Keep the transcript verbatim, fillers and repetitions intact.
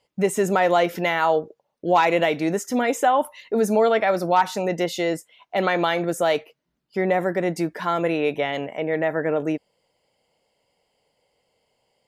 this is my life now. Why did I do this to myself? It was more like I was washing the dishes and my mind was like, you're never going to do comedy again and you're never going to leave.